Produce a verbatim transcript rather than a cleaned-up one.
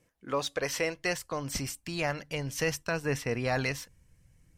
Los presentes consistían en cestas de cereales.